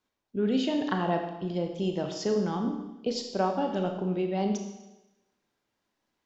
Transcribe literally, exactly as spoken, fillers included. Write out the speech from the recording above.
L'origen àrab i llatí del seu nom és prova de la convivència entre els dos pobles.